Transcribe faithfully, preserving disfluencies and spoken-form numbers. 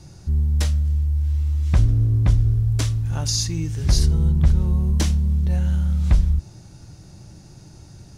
I see the sun go down.